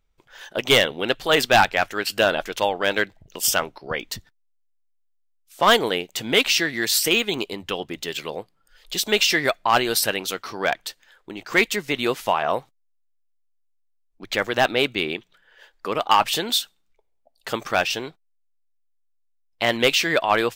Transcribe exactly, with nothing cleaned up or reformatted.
Again, when it plays back after it's done, after it's all rendered, it'll sound great. Finally, to make sure you're saving in Dolby Digital, just make sure your audio settings are correct. When you create your video file, whichever that may be, go to Options, Compression, and make sure your audio